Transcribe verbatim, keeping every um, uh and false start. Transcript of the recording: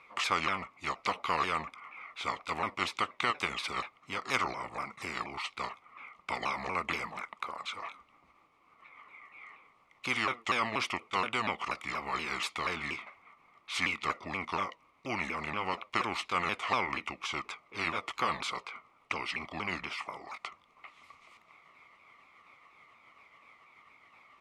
Sajan ja Takajan saattavan pestä kätensä ja eroavan E U:sta palaamalla D-markkaansa. Kirjoittaja muistuttaa demokratiavajeesta eli siitä, kuinka unionin ovat perustaneet hallitukset, eivät kansat, toisin kuin Yhdysvallat.